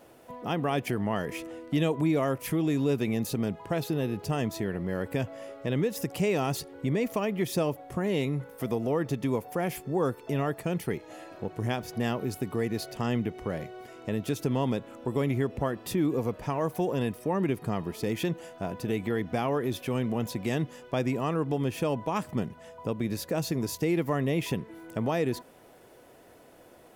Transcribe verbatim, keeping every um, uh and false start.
I'm Roger Marsh. You know, we are truly living in some unprecedented times here in America, and amidst the chaos, you may find yourself praying for the Lord to do a fresh work in our country. Well, perhaps now is the greatest time to pray. And in just a moment, we're going to hear part two of a powerful and informative conversation. Uh, today, Gary Bauer is joined once again by the Honorable Michelle Bachmann. They'll be discussing the state of our nation and why it is